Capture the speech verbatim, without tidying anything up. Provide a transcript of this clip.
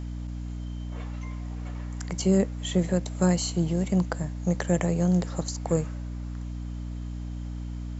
где живет вася юренко микрорайон лиховской